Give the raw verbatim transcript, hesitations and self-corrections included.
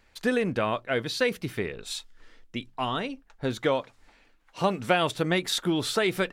still in dark over safety fears. The I has got Hunt vows to make schools safe at